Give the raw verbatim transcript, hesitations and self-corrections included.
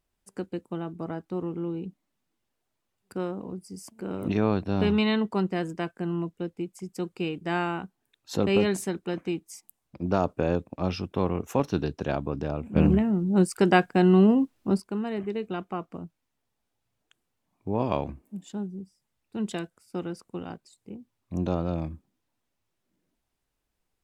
că pe colaboratorul lui, că o zis că Eu, da. pe mine nu contează dacă nu mă plătiți, it's ok, dar să-l pe plăt... el să-l plătiți. Da, pe ajutorul, foarte de treabă de altfel. Da, o zis că dacă nu, o să că mere direct la papă. Wow. Așa a zis. Atunci s-a răsculat, știi? Da, da.